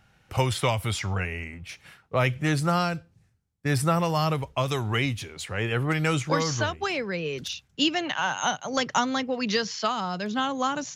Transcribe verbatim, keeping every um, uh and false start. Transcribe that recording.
post office rage. Like there's not there's not a lot of other rages, right? Everybody knows road rage. Or subway rage. Even uh, like unlike what we just saw, there's not a lot of